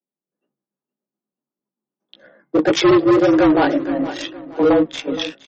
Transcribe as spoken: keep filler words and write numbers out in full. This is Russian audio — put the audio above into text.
Мы почему не разговариваешь? Ты молчишь.